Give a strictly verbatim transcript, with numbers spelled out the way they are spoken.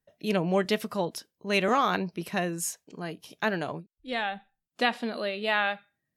you know, more difficult later on because, like, I don't know. Yeah, definitely. Yeah.